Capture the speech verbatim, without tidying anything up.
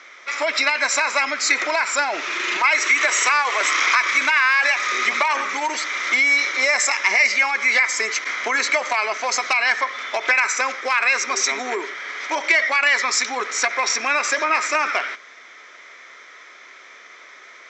Foi tirada essas armas de circulação, mais vidas salvas aqui na área de Barros Duros e, e essa região adjacente. Por isso que eu falo, a força-tarefa, Operação Quaresma Seguro. Por que Quaresma Seguro? Se aproximando da Semana Santa.